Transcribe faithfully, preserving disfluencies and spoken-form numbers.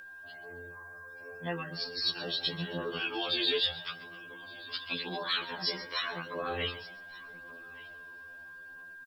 No one's supposed to know. Then what is it? It all happens in Paraguay.